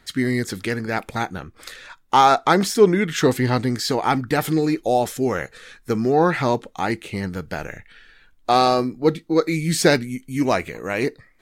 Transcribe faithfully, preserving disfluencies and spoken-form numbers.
experience of getting that platinum. Uh, I'm still new to trophy hunting, so I'm definitely all for it. The more help I can, the better. Um, what, what you said, you, you like it, right?